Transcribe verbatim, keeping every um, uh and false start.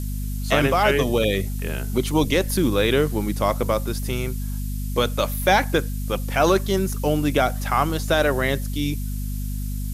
And by the way, yeah. which we'll get to later when we talk about this team, but the fact that the Pelicans only got Thomas Satoransky